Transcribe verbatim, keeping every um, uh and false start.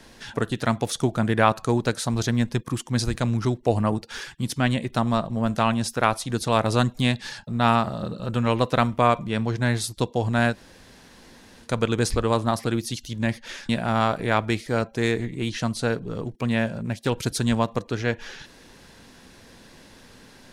protitrumpovskou kandidátkou, tak samozřejmě ty průzkumy se teďka můžou pohnout. Nicméně i tam momentálně ztrácí docela razantně na Donalda Trumpa. Je možné, že se to pohne bedlivě sledovat v následujících týdnech a já bych ty její šance úplně nechtěl přeceňovat, protože